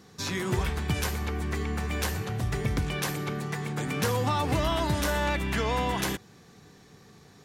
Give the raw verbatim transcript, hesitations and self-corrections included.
You. And no, I won't let go.